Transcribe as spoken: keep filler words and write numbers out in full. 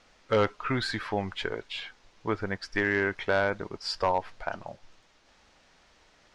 A cruciform church, with an exterior clad with staff panel.